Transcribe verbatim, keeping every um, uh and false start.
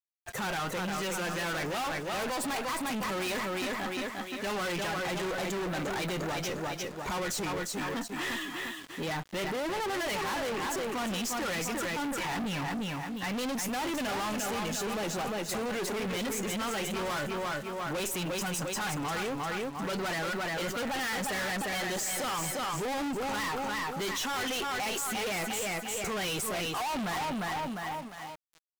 cut out, and he's just like there, like, well, there goes my acting career, career, career, career. Don't worry, John. I do, I do remember. I did watch it, watch it. Power to you, to you. Yeah, they do remember that they have it. It's a fun Easter egg. It's a fun cameo. I mean, it's not even a long scene. It's just like what, two to three minutes. It's not like you are, you are wasting tons of time, are you? Are you? But whatever, whatever. It's the bananas there, and the song, boom, clap, the Charlie X C X plays. Like, oh man, oh man.